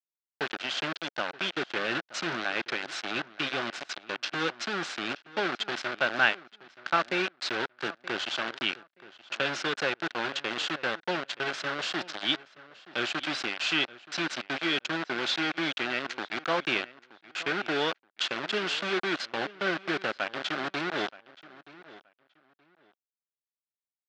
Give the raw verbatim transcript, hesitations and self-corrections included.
或者是生意倒闭的人进来转型，利用自己的车进行后车厢贩卖，咖啡、酒等各式商品，穿梭在不同城市的后车厢市集。而数据显示，近几个月中国失业率仍然处于高点，全国城镇失业率从二月的百分之五点五